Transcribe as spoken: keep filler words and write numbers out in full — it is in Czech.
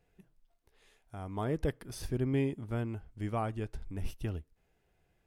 Majetek z firmy ven vyvádět nechtěli.